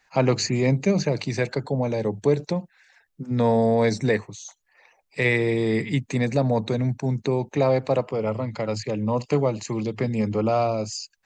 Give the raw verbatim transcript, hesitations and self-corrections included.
Al occidente, o sea, aquí cerca como al aeropuerto, no es lejos. Eh, y tienes la moto en un punto clave para poder arrancar hacia el norte o al sur, dependiendo las,